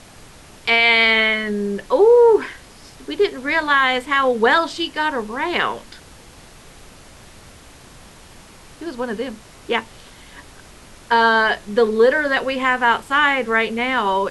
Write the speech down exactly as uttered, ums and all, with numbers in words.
And, oh, we didn't realize how well she got around. He was one of them. Yeah. Uh, the litter that we have outside right now